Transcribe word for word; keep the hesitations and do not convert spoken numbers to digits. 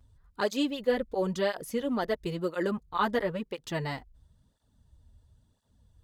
அஜீவிகர் போன்ற சிறு மதப் பிரிவுகளும் ஆதரவைப் பெற்றன.